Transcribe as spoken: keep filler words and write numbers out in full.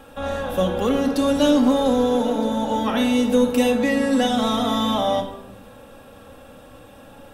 فقلت له أعيذك بالله